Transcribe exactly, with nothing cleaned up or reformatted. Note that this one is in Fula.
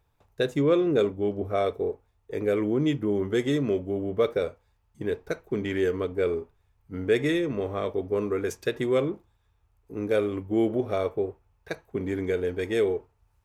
tatiwal ngal goobu haako e ngal woni dow mbege mo goobu baka ina takkondiri e maggal. Mbege mo haako gonɗo les tatiwal ngal goobu haako takkondirngal e mbege o.